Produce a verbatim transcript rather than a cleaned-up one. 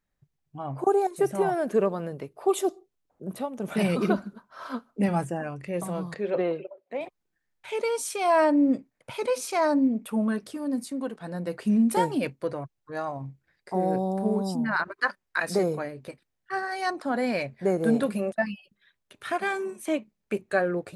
아, 코리안 그래서, 쇼트는 들어봤는데, 코숏 처음 들어봐요. 네, 이름, 네, 맞아요. 그래서, 어, 그러, 네. 그런데, 페르시안, 페르시안 종을 키우는 친구를 봤는데 굉장히 네. 예쁘더라고요. 그, 보시면 어, 아마 딱 아실 네. 거예요. 이렇게 하얀 털에 눈도 네네. 굉장히 이렇게 파란색 빛깔로